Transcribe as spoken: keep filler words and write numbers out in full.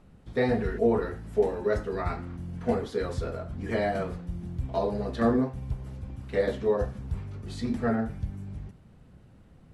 standard order for a restaurant point of sale setup. You have all-in-one terminal, cash drawer, receipt printer,